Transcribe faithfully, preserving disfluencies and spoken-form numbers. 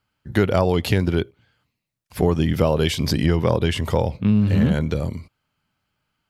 good alloy candidate for the validation, C E O validation call. Mm-hmm. And um,